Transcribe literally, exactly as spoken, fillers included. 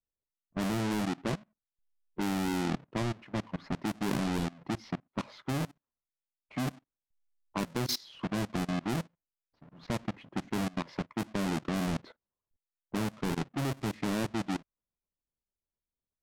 on n'en est pas. Et quand tu vas constater qu'en réalité, c'est parce que tu abaisses souvent ton niveau. C'est pour ça que tu te fais massacrer par le grand maître. Donc, euh, il est préférable de